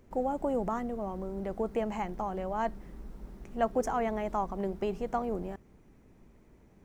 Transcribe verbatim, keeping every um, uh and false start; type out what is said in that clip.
กูว่ากูอยู่บ้านดีกว่ามึงเดี๋ยวกูเตรียมแผนต่อเลยว่าแล้วกูจะเอายังไงต่อกับหนึ่งปีที่ต้องอยู่เนี่ย